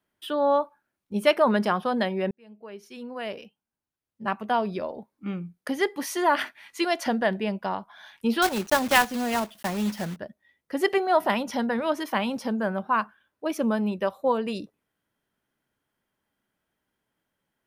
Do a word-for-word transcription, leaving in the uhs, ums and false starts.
说你在跟我们讲说能源变贵是因为拿不到油，嗯，可是不是啊，是因为成本变高。你说你涨价是因为要反映成本，可是并没有反映成本。如果是反映成本的话，为什么你的获利